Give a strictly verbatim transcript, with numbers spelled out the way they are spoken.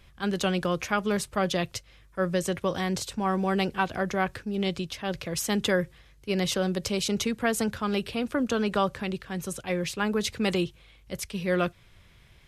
and the Donegal Travellers Project. Her visit will end tomorrow morning at Ardra Community Childcare Centre. The initial invitation to President Connolly came from Donegal County Council's Irish Language Committee. It's Cahirlock.